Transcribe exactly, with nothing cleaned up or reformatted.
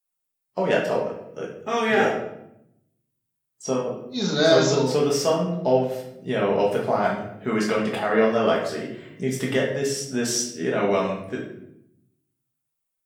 Oh yeah, Talbot. Like, oh yeah. yeah. So, He's an so, asshole. so the son of you know of the clan who is going to carry on their legacy needs to get this this you know um the,